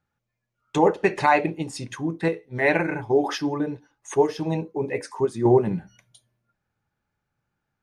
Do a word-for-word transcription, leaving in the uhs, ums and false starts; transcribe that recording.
Dort betreiben Institute mehrerer Hochschulen Forschungen und Exkursionen.